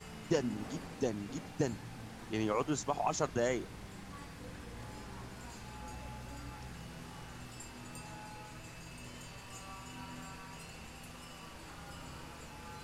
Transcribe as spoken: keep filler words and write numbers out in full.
جدا جدا جدا، يعني يقعدوا يسبحوا عشر دقايق.